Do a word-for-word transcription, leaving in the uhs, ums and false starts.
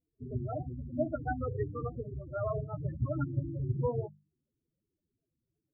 Estoy tratando que solo se encontraba una persona como